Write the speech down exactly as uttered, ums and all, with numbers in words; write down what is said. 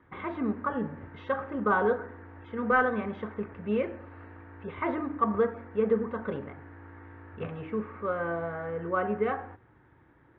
حجم قلب الشخص البالغ، شنو بالغ يعني الشخص الكبير، في حجم قبضة يده تقريبا. يعني شوف الوالدة